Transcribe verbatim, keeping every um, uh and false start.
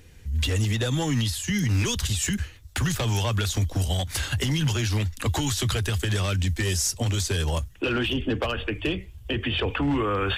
bien évidemment une issue, une autre issue, plus favorable à son courant. Émile Bréjon, co-secrétaire fédéral du P S en Deux-Sèvres. La logique n'est pas respectée. Et puis surtout, euh, ce